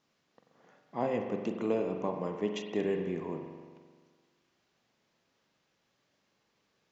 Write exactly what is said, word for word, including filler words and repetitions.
I Am particular about My Vegetarian Bee Hoon